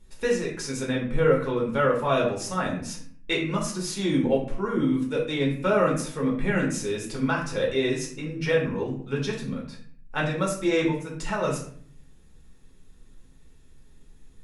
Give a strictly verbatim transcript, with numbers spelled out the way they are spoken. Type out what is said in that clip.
Physics is an empirical and verifiable science. It must assume or prove that the inference from appearances to matter is, in general, legitimate. And it must be able to tell us